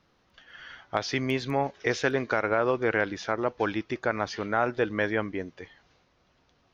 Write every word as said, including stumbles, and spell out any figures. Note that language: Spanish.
Asimismo, es el encargado de realizar la política nacional del medio ambiente.